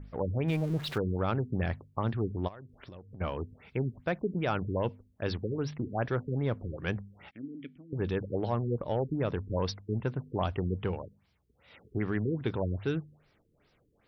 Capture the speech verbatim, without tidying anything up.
that were hanging on a string around his neck onto his large sloped nose, inspected the envelope as well as the address on the apartment, and then deposited along with all the other posts into the slot in the door. He removed the glasses,